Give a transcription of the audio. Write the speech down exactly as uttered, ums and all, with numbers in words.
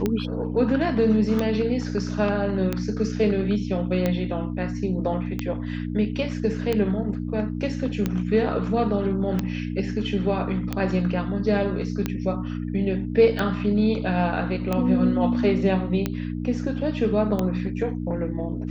Oui. Au-delà de nous imaginer ce que sera nos ce que seraient nos vies si on voyageait dans le passé ou dans le futur, mais qu'est-ce que serait le monde, quoi? Qu'est-ce que tu vois vois dans le monde? Est-ce que tu vois une troisième guerre mondiale ou est-ce que tu vois une paix infinie, heu, avec l'environnement Mmh. préservé? Qu'est-ce que toi tu vois dans le futur pour le monde?